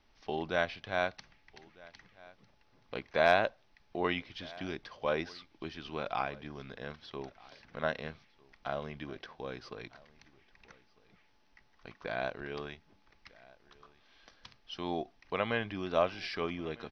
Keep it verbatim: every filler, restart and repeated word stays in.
full dash attack, like that, or you could just do it twice, which is what I do in the inf. So when I inf, I only do it twice, like like that, really. So what I'm gonna do is I'll just show you like a